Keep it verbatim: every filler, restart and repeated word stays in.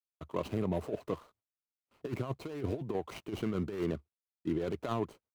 Ik was helemaal vochtig. Ik had twee hotdogs tussen mijn benen. Die werden koud.